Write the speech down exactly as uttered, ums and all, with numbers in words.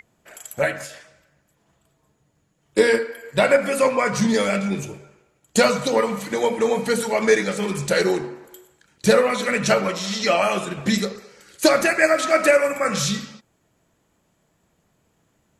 Right. Eh, that episode of my junior, I don't know. Tell us what they want to face of America, some of the Tyrone. Tell us going to jump what she house the bigger. So tell me, I'm going to tell you, man.